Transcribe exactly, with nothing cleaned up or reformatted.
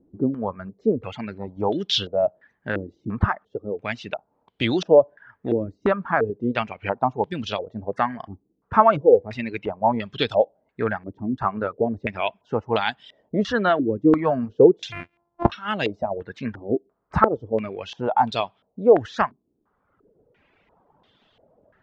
跟我们镜头上的这个油脂的呃形态是很有关系的。比如说我先拍的第一张照片，当时我并不知道我镜头脏了，拍完以后我发现那个点光源不对头，有两个长长的光的线条射出来，于是呢我就用手指擦了一下我的镜头，擦的时候呢我是按照右上